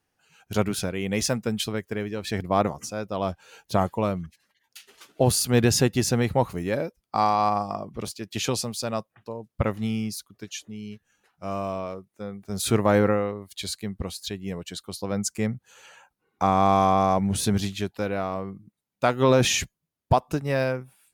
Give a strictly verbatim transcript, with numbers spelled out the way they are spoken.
řadu sérií. Nejsem ten člověk, který viděl všech dvacet dva, ale třeba kolem osmi deseti jsem jich mohl vidět a prostě těšil jsem se na to první skutečný uh, ten, ten Survivor v českém prostředí nebo československým a musím říct, že teda takhle špatně